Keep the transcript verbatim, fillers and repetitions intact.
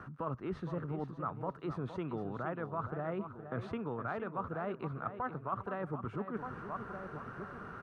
wat het is. Ze zeggen bijvoorbeeld, nou, wat is een single rider wachtrij? Een single rider wachtrij is een aparte wachtrij voor bezoekers